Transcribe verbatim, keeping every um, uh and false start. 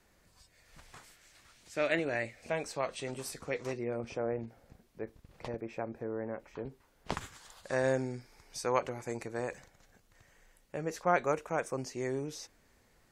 So anyway, thanks for watching. Just a quick video showing the Kirby shampoo in action. Um, so what do I think of it? Um, it's quite good, quite fun to use.